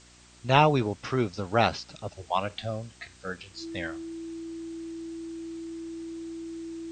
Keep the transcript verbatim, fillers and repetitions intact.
Now we will prove the rest of the monotone convergence theorem.